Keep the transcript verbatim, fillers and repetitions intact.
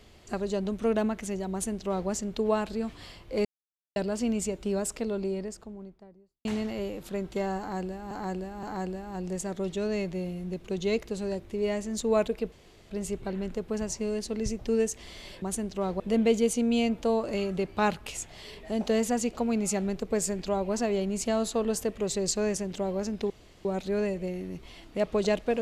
desarrollando un programa que se llama Centro Aguas en tu Barrio, eh, las iniciativas que los líderes comunitarios tienen eh, frente a, a la, a la, a la, al desarrollo de, de, de proyectos o de actividades en su barrio, que principalmente pues ha sido de solicitudes, más Centro Aguas de embellecimiento eh, de parques. Entonces, así como inicialmente pues Centro Aguas había iniciado solo este proceso de Centro Aguas en tu barrio de, de, de, de apoyar, pero